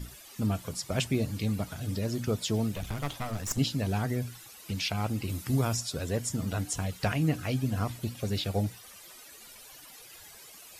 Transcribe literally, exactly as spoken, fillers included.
Nochmal kurz Beispiel, in, dem, in der Situation, der Fahrradfahrer ist nicht in der Lage, den Schaden, den du hast, zu ersetzen und dann zahlt deine eigene Haftpflichtversicherung